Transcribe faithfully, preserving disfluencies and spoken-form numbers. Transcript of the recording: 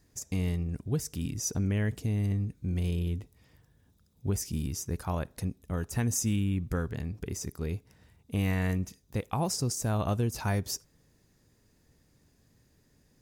in whiskeys, American-made whiskeys. They call it, or Tennessee bourbon, basically. And they also sell other types